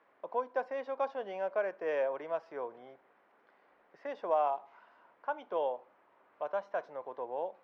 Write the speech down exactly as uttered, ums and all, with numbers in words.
こういった聖書箇所に描かれておりますように、聖書は神と私たちのことを